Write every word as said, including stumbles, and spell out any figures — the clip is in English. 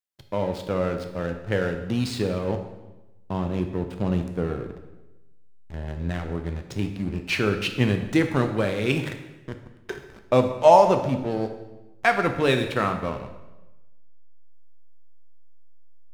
All-Stars are at Paradiso on April twenty-third. And now we're going to take you to church in a different way. Of all the people ever to play the trombone,